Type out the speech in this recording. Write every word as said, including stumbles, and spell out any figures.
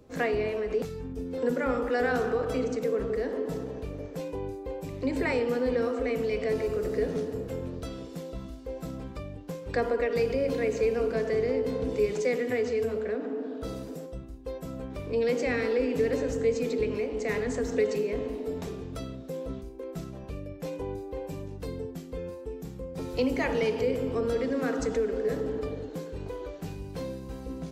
Fry ആയി മതി. ഒന്ന് ബ്രൗൺ കളർ ആകുമ്പോൾ തിരിച്ചിട്ട് കൊടുക്കുക. ഇനി ഫ്ലെയിം ഒന്ന് ലോ ഫ്ലെയിമിലേക്ക് ആക്കി കൊടുക്കുക. കപ്പ കട്ട്ലേറ്റ് ട്രൈ ചെയ്ത് നോക്കാത്തവർ തീർച്ചയായിട്ടും ട്രൈ ചെയ്ത് നോക്കണം. നിങ്ങളെ ചാനൽ ഇതുവരെ സബ്സ്ക്രൈബ് ചെയ്തിട്ടില്ലെങ്കിൽ ചാനൽ സബ്സ്ക്രൈബ് ചെയ്യുക. ഇനി കട്ട്ലേറ്റ് ഒന്നുകൂടി ഒന്ന് മറിച്ചിട്ട് കൊടുക്കുക.